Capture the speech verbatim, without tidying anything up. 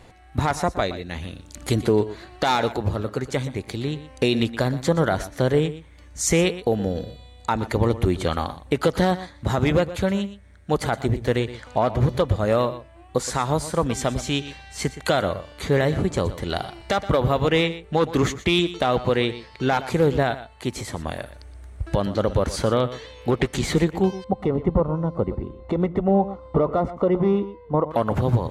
ଭାଷା ପାଇଲି ନାହିଁ। କିନ୍ତୁ ତା ଆଡ଼କୁ ଭଲ କରି ଚାହିଁ ଦେଖିଲି ଏଇ ନିକାଞ୍ଚନ ରାସ୍ତାରେ ସେ ଓ ମୁଁ, ଆମେ କେବଳ ଦୁଇ ଜଣ। ଏକଥା ଭାବିବା କ୍ଷଣି ମୋ ଛାତି ଭିତରେ ଅଦ୍ଭୁତ ଭୟ ଓ ସାହସର ମିଶାମିଶି ଚିତ୍କାର ଖେଳାଇ ହୋଇଯାଉଥିଲା। ତା ପ୍ରଭାବରେ ମୋ ଦୃଷ୍ଟି ତା ଉପରେ ଲାଖି ରହିଲା କିଛି ସମୟ। ପନ୍ଦର ବର୍ଷର ଗୋଟେ କିଶୋରୀକୁ ମୁଁ କେମିତି ବର୍ଣ୍ଣନା କରିବି, କେମିତି ମୁଁ ପ୍ରକାଶ କରିବି ମୋର ଅନୁଭବ?